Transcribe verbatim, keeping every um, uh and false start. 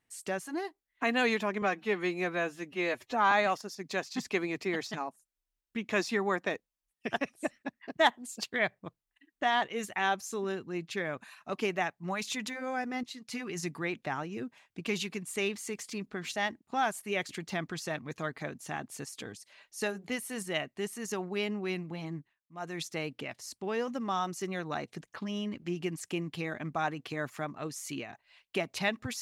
doesn't it? I know you're talking about giving it as a gift. I also suggest just giving it to yourself because you're worth it. That's true. That is absolutely true. Okay, that Moisture Duo I mentioned too is a great value because you can save sixteen percent plus the extra ten percent with our code Sad Sisters. So this is it. This is a win-win-win Mother's Day gift. Spoil the moms in your life with clean vegan skincare and body care from Osea. Get ten percent